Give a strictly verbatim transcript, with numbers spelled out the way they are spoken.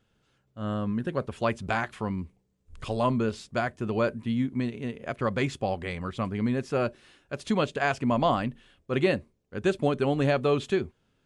Um, you think about the flights back from Columbus back to the West. Do you I mean after a baseball game or something? I mean, it's uh, that's too much to ask in my mind. But again, at this point, they only have those two.